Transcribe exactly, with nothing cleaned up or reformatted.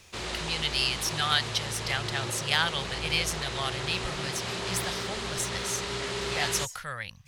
community, it's not just downtown Seattle, but it is in a lot of neighborhoods, is the homelessness that's Yes. occurring.